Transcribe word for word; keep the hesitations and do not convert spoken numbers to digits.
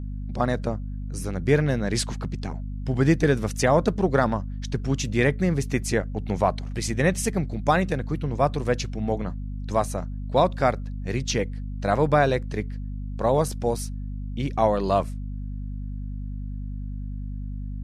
компанията за набиране на рисков капитал. Победителят в цялата програма ще получи директна инвестиция от Novator. Присъединете се към компаниите, на които Novator вече помогна. Това са CloudCard, Recheck, Travel by Electric, ProLaspos и Our Love.